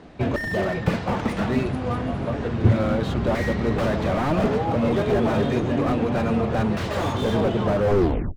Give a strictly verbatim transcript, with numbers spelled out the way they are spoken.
jalan. Jadi uh, sudah ada perubahan jalan, kemudian nanti untuk angkutan-angkutan dari Batubara